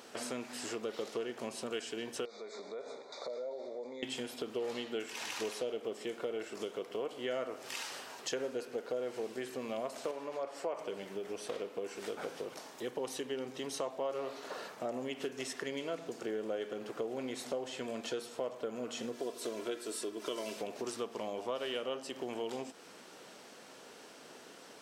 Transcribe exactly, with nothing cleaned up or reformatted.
Sunt judecătorii cum sunt reședințele de județ, care au o mie cinci sute - două mii de dosare pe fiecare judecător, iar cele despre care vorbiți dumneavoastră au un număr foarte mic de dosare pe judecător. E posibil în timp să apară anumite discriminări cu privire la ei, pentru că unii stau și muncesc foarte mult și nu pot să învețe să ducă la un concurs de promovare, iar alții cu un volum